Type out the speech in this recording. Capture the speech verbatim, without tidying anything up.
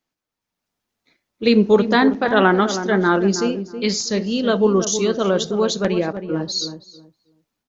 L'important per a la nostra anàlisi és seguir l'evolució de les dues variables.